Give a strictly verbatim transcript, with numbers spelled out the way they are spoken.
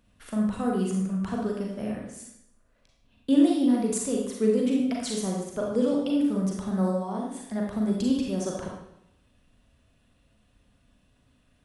from parties and from public affairs. In the United States, religion exercises but little influence upon the laws and upon the details of public